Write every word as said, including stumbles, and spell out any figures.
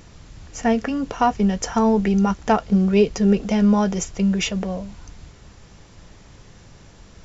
cycling paths in the town will be marked out in red to make them more distinguishable